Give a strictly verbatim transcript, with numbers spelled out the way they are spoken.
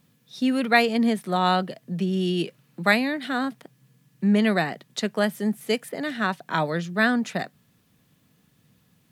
He would write in his log, the Reinhardt minaret took less than six and a half hours round trip.